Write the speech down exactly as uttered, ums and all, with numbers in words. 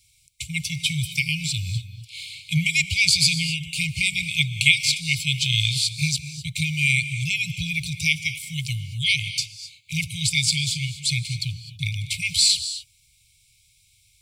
twenty-two thousand. In many places in Europe, campaigning against refugees has become a leading political tactic for the right. And of course, that's also central to Donald Trump's